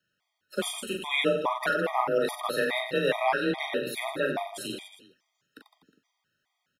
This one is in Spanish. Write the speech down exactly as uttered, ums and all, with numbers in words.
Fue sustituido por Carlos Flores, procedente de Radio y Televisión de Andalucía.